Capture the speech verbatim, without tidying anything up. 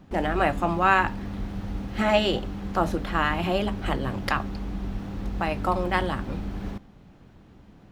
เดี๋ยวนะหมายความว่าให้ต่อสุดท้ายให้หันหลังกลับไปกล้องด้านหลัง